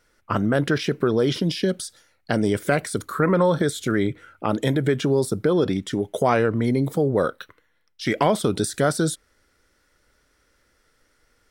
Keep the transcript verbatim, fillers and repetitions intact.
on mentorship relationships and the effects of criminal history on individuals' ability to acquire meaningful work. She also discusses